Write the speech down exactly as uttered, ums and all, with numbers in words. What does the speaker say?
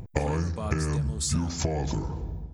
I am your father.